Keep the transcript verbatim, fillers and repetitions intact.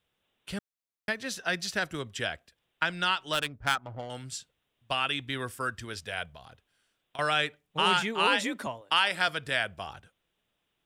Can I just I just have to object. I'm not letting Pat Mahomes' body be referred to as dad bod. All right. What would you What I, would you call it? I have a dad bod.